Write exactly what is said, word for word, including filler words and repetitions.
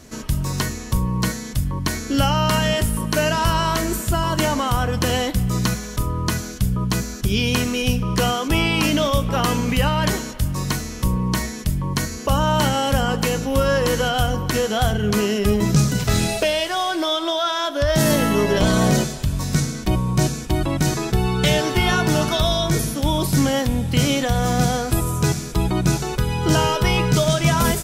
La esperanza de amarte y mi camino cambiar para que pueda quedarme, pero no lo ha de lograr. El diablo con sus mentiras